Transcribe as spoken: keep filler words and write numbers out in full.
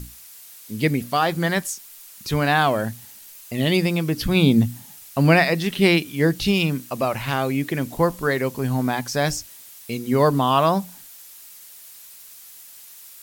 Give me five minutes to an hour and anything in between. I'm going to educate your team about how you can incorporate Oakley Home Access in your model